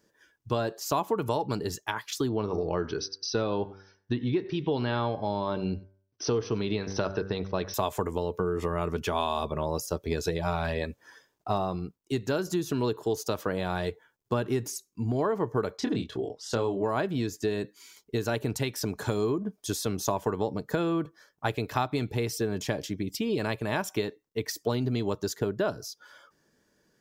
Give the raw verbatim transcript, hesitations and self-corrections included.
but software development is actually one of the largest. So the, you get people now on social media and stuff that think like software developers are out of a job and all this stuff because A I, and um, it does do some really cool stuff for A I, but it's more of a productivity tool. So where I've used it is I can take some code, just some software development code, I can copy and paste it in a ChatGPT, and I can ask it, explain to me what this code does.